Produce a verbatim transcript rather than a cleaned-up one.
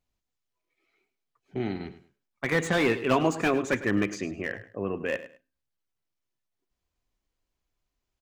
Hmm. I gotta tell you, it almost kind of looks like they're mixing here a little bit.